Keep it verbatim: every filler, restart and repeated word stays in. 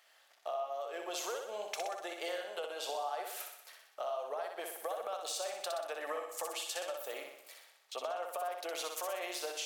Uh, it was written toward the end of his life, uh, right, bef- right about the same time that he wrote First Timothy. As a matter of fact, there's a phrase that's